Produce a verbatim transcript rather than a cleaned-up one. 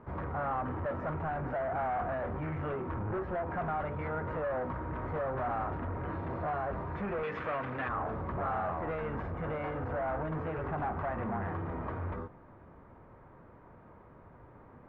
Um, that sometimes, I, uh, uh, usually, this won't come out of here till, till, uh, uh, two days from now. Uh, today's, today's, uh, Wednesday, it'll come out Friday morning.